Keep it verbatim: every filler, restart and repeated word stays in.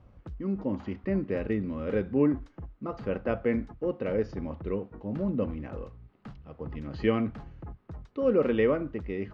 y un consistente ritmo de Red Bull, Max Verstappen otra vez se mostró como un dominador. A continuación, todo lo relevante que dejó